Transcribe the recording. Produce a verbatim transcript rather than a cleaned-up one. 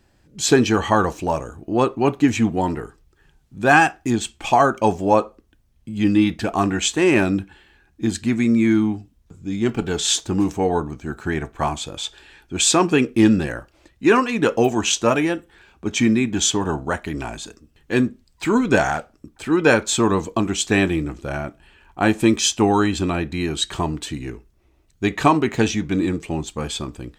sends your heart aflutter? What what gives you wonder? That is part of what you need to understand, is giving you the impetus to move forward with your creative process. There's something in there. You don't need to overstudy it, but you need to sort of recognize it. And through that, through that sort of understanding of that, I think stories and ideas come to you. They come because you've been influenced by something.